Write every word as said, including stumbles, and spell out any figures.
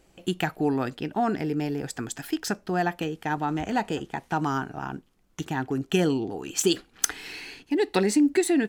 ikä kulloinkin on, eli meillä ei olisi tämmöistä fiksattua eläkeikää, vaan meidän eläkeikä tavallaan ikään kuin kelluisi. Ja nyt olisin kysynyt